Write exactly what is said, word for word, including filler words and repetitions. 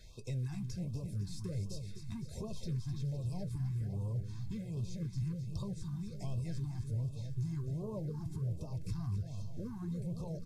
In nineteen different states, any questions that you might have for me, Aurora, you can either send it to him personally at his law firm, the aurora law firm dot com, or you can call